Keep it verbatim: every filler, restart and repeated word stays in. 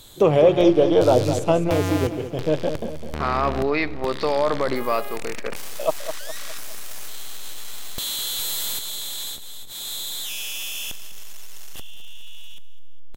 तो है कई जगह, राजस्थान में ऐसी जगह। हाँ वो ही, वो तो और बड़ी बात हो गई फिर।